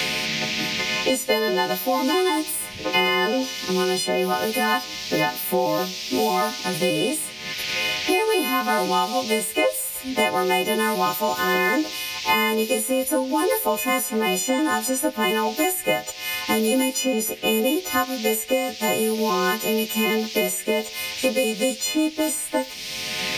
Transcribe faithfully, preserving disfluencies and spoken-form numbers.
It's been another four minutes. Everybody, I'm gonna show you what we got. We got four more of these. Here we have our waffle biscuits that were made in our waffle iron. And you can see it's a wonderful transformation of just a plain old biscuit. And you may choose any type of biscuit that you want. Any canned biscuit should be the cheapest